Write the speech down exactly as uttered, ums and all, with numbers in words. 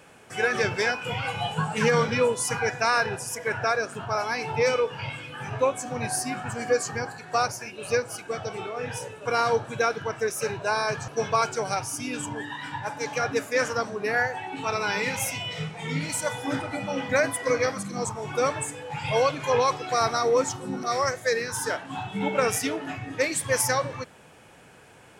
Grande evento que reuniu secretários e secretárias do Paraná inteiro, em todos os municípios, um investimento que passa em duzentos e cinquenta milhões para o cuidado com a terceira idade, combate ao racismo, a defesa da mulher paranaense. E isso é fruto de um grandes programas que nós montamos, onde coloca o Paraná hoje como a maior referência no Brasil, em especial no